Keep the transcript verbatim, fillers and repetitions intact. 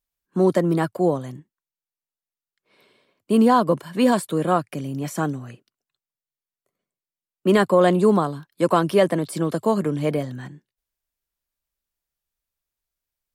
Muuten minä kuolen. Niin Jaakob vihastui Raakeliin ja sanoi: Minäkö olen Jumala, joka on kieltänyt sinulta kohdun hedelmän?